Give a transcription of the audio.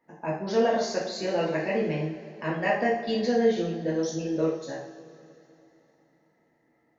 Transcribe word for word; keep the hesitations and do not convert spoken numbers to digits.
Acusa la recepció del requeriment amb data quinze de juny de dos mil dotze.